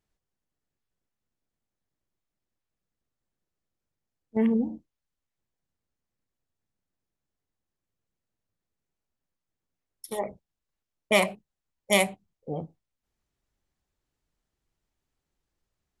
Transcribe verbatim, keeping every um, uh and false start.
Uhum. É, é, é. É.